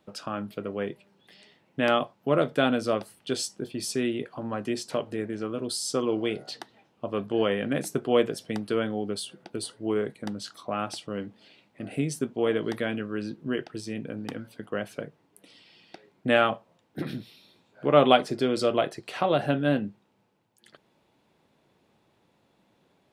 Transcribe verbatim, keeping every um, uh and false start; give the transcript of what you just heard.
time for the week. Now what I've done is I've just, if you see on my desktop there, there's a little silhouette of a boy, and that's the boy that's been doing all this this work in this classroom, and he's the boy that we're going to re represent in the infographic. Now what I'd like to do is I'd like to color him in.